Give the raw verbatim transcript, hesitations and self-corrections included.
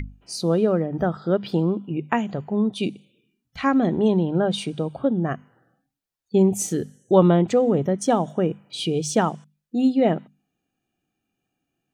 所有人的和平与爱的工具，他们面临了许多困难。因此，我们周围的教会、学校、医院